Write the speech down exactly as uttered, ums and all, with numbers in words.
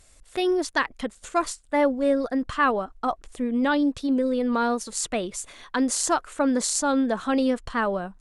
Things that could thrust their will and power up through ninety million miles of space and suck from the sun the honey of power.